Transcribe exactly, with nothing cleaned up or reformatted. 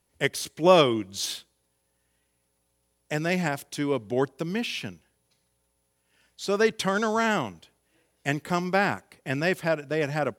explodes and they have to abort the mission. So they turn around and come back. And they've had they had had a